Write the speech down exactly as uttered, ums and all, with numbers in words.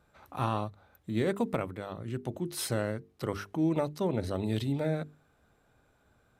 A je jako pravda, že pokud se trošku na to nezaměříme